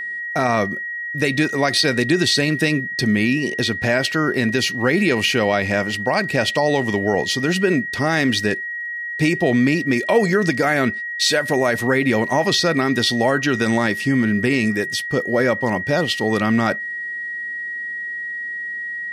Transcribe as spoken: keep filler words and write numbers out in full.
um, they do, like I said, they do the same thing to me as a pastor. And this radio show I have is broadcast all over the world. So there's been times that people meet me. Oh, you're the guy on Set for Life Radio. And all of a sudden I'm this larger than life human being that's put way up on a pedestal that I'm not